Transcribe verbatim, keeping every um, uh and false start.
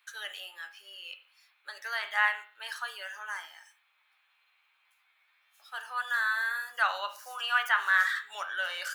เขินเองอะพี่มันก็เลยได้ไม่ค่อยเยอะเท่าไหร่อะขอโทษนะเดี๋ยวพรุ่งนี้อ้อยจะมาหมดเลย